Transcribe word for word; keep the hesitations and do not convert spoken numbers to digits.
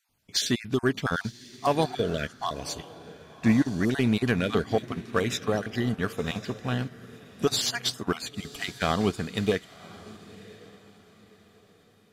exceed the return of a whole life policy. Do you really need another hope and pray strategy in your financial plan? The sixth risk you take on with an index